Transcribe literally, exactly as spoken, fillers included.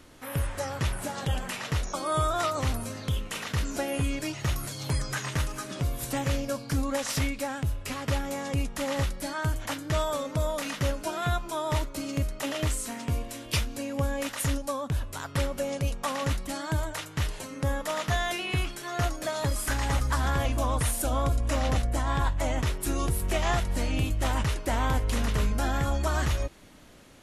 Oh, baby 二人の暮らしが輝いてたあの思い出はもう deep inside 君はいつも窓辺に置いた名もない花さ愛をそっと伝え続けていただけど今は